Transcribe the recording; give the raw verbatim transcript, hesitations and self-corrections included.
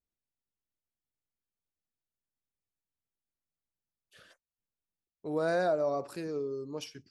Ouais, alors après, euh, moi je fais